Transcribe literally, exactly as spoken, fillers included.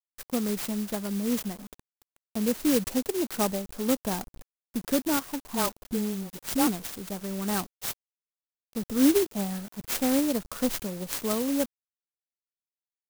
exclamations of amazement, and if he had taken the trouble to look up, he could not have helped being as astonished as everyone else. For through the air a chariot of crystal was slowly